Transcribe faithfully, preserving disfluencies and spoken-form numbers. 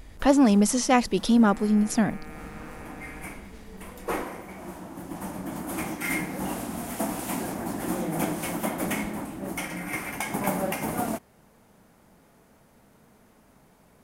Presently, Missus Saxby came up looking concerned.